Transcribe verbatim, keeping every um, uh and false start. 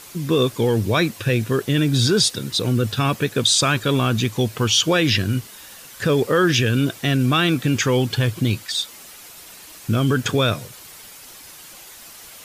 book or white paper in existence on the topic of psychological persuasion, coercion, and mind control techniques. Number twelve.